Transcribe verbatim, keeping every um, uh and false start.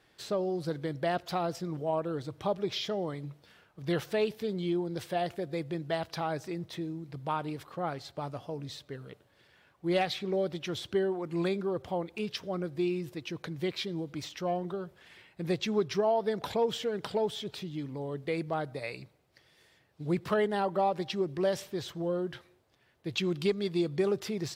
souls that have been baptized in water as a public showing of their faith in you and the fact that they've been baptized into the body of Christ by the Holy Spirit. We ask you, Lord, that your Spirit would linger upon each one of these, that your conviction would be stronger, and that you would draw them closer and closer to you, Lord, day by day. We pray now, God, that you would bless this word, that you would give me the ability to